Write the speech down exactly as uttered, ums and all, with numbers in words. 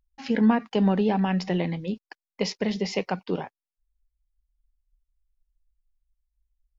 afirmat que morí a mans de l'enemic després de ser capturat.